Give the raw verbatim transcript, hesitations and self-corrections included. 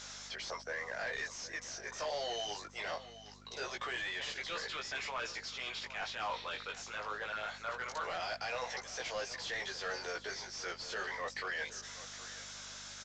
or something. I, it's it's it's all, you know, the liquidity issue. If it goes to a centralized exchange to cash out, like, that's never gonna never gonna work. Well, I, I don't think the centralized exchanges are in the business of serving North Koreans.